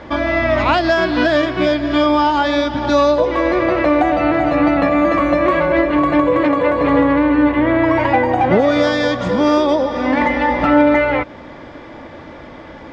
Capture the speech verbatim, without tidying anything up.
على اللي بالنوايب دوم